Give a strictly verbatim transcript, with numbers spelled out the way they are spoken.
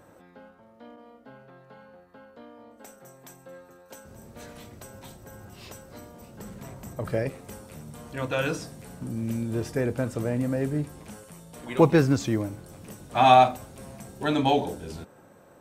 Okay. You know what that is? The state of Pennsylvania, maybe? What business are you in? Uh, we're in the mogul business.